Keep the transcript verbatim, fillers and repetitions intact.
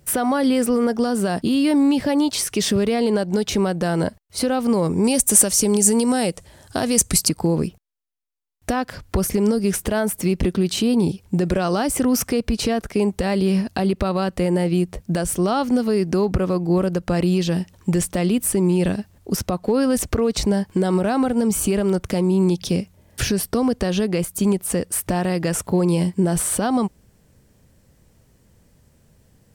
Сама лезла на глаза, и ее механически швыряли на дно чемодана. Все равно, место совсем не занимает, а вес пустяковый. Так, после многих странствий и приключений, добралась русская печатка Инталия, олиповатая на вид, до славного и доброго города Парижа, до столицы мира. Успокоилась прочно на мраморном сером надкаминнике, в шестом этаже гостиницы «Старая Гаскония», на самом